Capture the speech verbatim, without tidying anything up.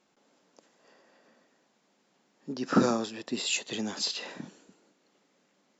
дип хаус две тысячи тринадцать